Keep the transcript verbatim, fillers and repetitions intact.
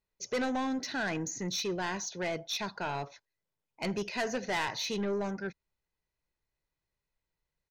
It's been a long time since she last read Chekhov, and because of that she no longer